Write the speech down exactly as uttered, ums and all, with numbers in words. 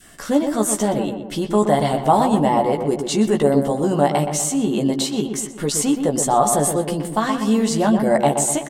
Clinical study, people that had volume added with Juvederm Voluma X C in the cheeks perceived themselves as looking five years younger at six